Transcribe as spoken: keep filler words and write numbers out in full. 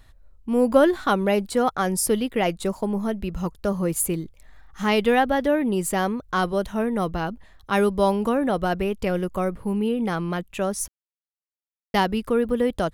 মোগল সাম্ৰাজ্য আঞ্চলিক ৰাজ্যসমূহত বিভক্ত হৈছিল, হায়দৰাবাদৰ নিজাম, আৱধৰ নৱাব আৰু বংগৰ নৱাবে তেওঁলোকৰ ভূমিৰ নামমাত্ৰ স্বত্ব দাবী কৰিবলৈ তৎপৰ।